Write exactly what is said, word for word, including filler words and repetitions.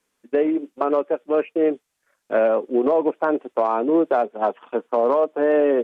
دی مناطق داشتیم. اونا گفتن که تا هنوز از از خسارات